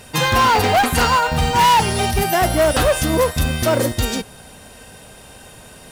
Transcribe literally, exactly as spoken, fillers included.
Sampai kita jatuh seperti